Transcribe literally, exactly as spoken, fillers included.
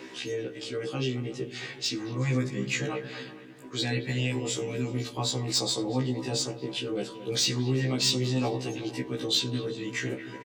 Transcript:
le kilométrage est limité. Si vous louez votre véhicule, vous allez payer grosso modo mille trois cents à mille cinq cents euros limité à cinq mille kilomètres. Donc si vous voulez maximiser la rentabilité potentielle de votre véhicule,